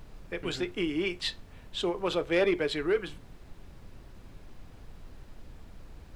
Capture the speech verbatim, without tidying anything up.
It was mm-hmm. the A eight, so it was a very busy route. It was